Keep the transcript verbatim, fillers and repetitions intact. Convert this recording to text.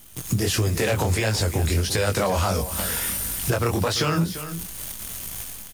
de su entera confianza, con quien usted ha trabajado. La preocupación